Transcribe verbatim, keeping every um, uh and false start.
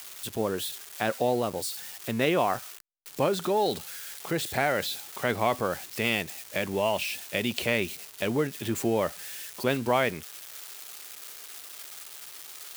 supporters at all levels. And they are Buzz Gold, Chris Paris, Craig Harper, Dan, Ed Walsh, Eddie K, Edward Dufour, Glenn Bryden,